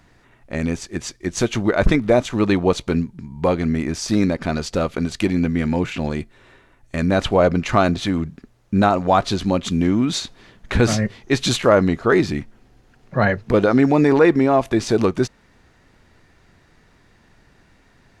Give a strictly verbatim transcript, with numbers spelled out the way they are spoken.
And it's it's it's such a weird. I think that's really what's been bugging me, is seeing that kind of stuff, and it's getting to me emotionally. And that's why I've been trying to not watch as much news, because right. it's just driving me crazy. Right. But I mean, when they laid me off, they said, "Look, this."